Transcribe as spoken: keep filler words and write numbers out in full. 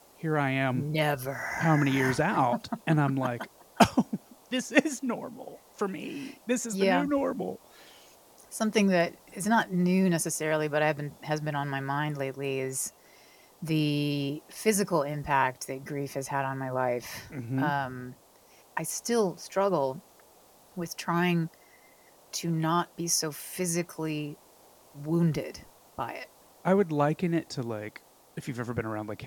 here I am. Never. How many years out? And I'm like, oh, this is normal for me. This is the yeah. new normal. Something that is not new necessarily, but I've been has been on my mind lately is the physical impact that grief has had on my life. Mm-hmm. Um, I still struggle with trying to not be so physically wounded by it. I would liken it to like, if you've ever been around like